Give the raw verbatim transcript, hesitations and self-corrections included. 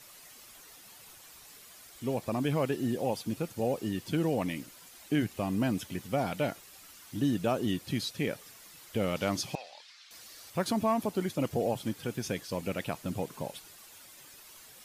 Låtarna vi hörde i avsnittet var i turordning: Utan mänskligt värde, Lida i tysthet, Dödens hav. Tack som fan för att du lyssnade på avsnitt trettiosex av Döda katten podcast.